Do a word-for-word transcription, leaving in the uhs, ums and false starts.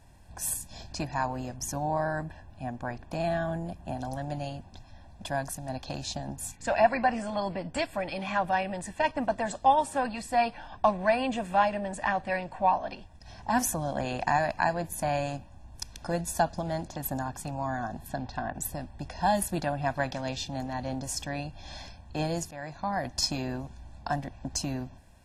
to how we absorb and break down and eliminate drugs and medications. So everybody's a little bit different in how vitamins affect them, but there's also, you say, a range of vitamins out there in quality. Absolutely. I, I would say good supplement is an oxymoron sometimes. So because we don't have regulation in that industry, it is very hard to, under, to